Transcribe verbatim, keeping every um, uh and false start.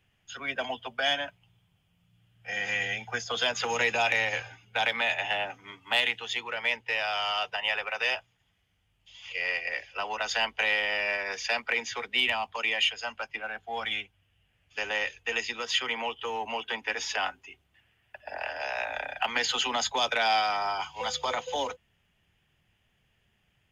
costruita molto bene, e in questo senso vorrei dare, dare me, eh, merito sicuramente a Daniele Pratè, che lavora sempre, sempre in sordina, ma poi riesce sempre a tirare fuori delle, delle situazioni molto, molto interessanti. Eh, ha messo su una squadra, una squadra forte,